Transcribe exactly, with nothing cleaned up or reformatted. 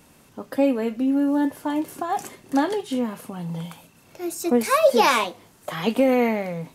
Okay, maybe we won't find fun. Mommy giraffe one day. There's a tiger. Tiger.